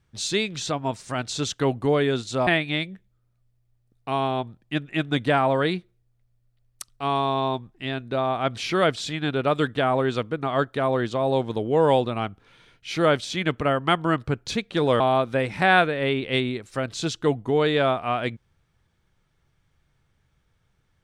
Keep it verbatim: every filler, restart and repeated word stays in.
seeing some of Francisco Goya's uh, hanging um, in, in the gallery. Um, and uh, I'm sure I've seen it at other galleries. I've been to art galleries all over the world, and I'm sure I've seen it. But I remember in particular, uh, they had a, a Francisco Goya uh,